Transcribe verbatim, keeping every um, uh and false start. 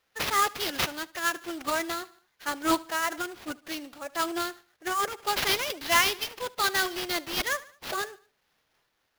साथीहरूसँग कारपुल गर्न, हाम्रो कार्बन फुटप्रिन्ट घटाउन र अरू कसैलाई ड्राइभिङको तनाउ लिन दिएर सन्